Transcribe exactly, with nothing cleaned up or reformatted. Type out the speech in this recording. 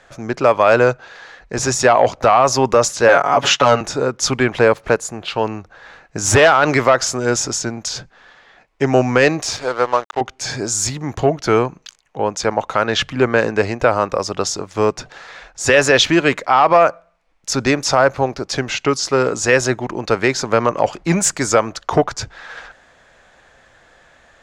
Mittlerweile ist es ja auch da so, dass der Abstand äh, zu den Playoff-Plätzen schon sehr angewachsen ist. Es sind im Moment, äh, wenn man guckt, sieben Punkte und sie haben auch keine Spiele mehr in der Hinterhand. Also das wird sehr, sehr schwierig. Aber zu dem Zeitpunkt Tim Stützle sehr, sehr gut unterwegs. Und wenn man auch insgesamt guckt,